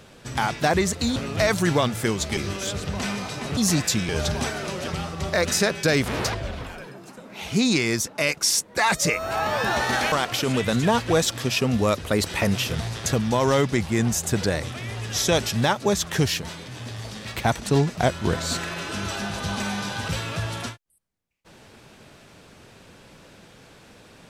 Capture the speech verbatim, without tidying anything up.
App that is e- everyone feels good. Easy to use. Except David. He is ecstatic. Action with a NatWest Cushion Workplace Pension. Tomorrow begins today. Search NatWest Cushion. Capital at risk.